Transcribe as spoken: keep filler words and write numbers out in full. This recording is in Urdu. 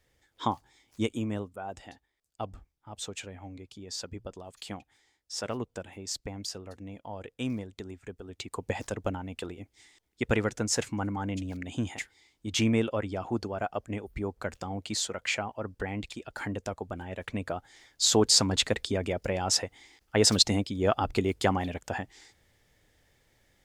ہاں یہ ای میل وید ہے۔ اب آپ سوچ رہے ہوں گے کہ یہ سبھی بدلاؤ کیوں؟ سرل اتر ہے اسپیم سے لڑنے اور ای میل ڈیلیوریبلٹی کو بہتر بنانے کے لیے۔ یہ پریورتن صرف منمانے نیم نہیں ہے، یہ جی میل اور یاہو دوارا اپنے اپیوگ کرتاؤں کی سرکشا اور برانڈ کی اکھنڈتا کو بنائے رکھنے کا سوچ سمجھ کر کیا گیا پریاس ہے۔ آئیے سمجھتے ہیں کہ یہ آپ کے لیے کیا معنی رکھتا ہے۔